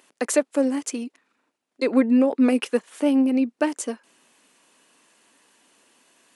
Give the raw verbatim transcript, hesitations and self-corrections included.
except for Letty. It would not make the thing any better.